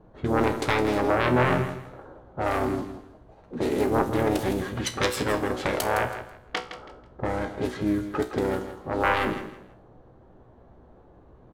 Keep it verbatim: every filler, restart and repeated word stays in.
If you want to turn the alarm on, um, it won't do anything if you just press it over to say off. But if you put the alarm